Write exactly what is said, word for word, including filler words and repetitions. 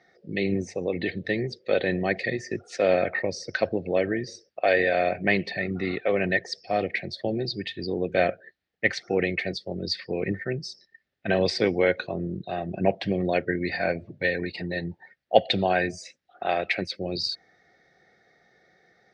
means a lot of different things, but in my case, it's uh, across a couple of libraries. I uh, maintain the O N N X part of Transformers, which is all about exporting Transformers for inference. And I also work on um, an Optimum library we have where we can then optimize uh, Transformers